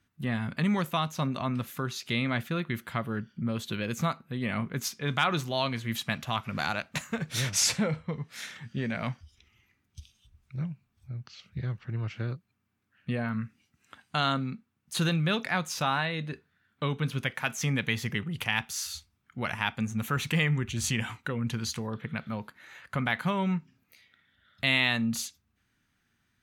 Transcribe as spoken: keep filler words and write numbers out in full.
Yeah. Any more thoughts on on the first game? I feel like we've covered most of it. It's not, you know, it's about as long as we've spent talking about it. Yeah. So, you know. No, that's, yeah, pretty much it. Yeah. Um. So then Milk Outside opens with a cutscene that basically recaps what happens in the first game, which is, you know, going to the store, picking up milk, come back home, and